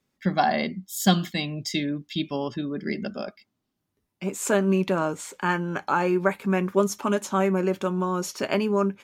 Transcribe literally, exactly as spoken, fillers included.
provide something to people who would read the book. It certainly does. And I recommend Once Upon a Time I Lived on Mars to anyone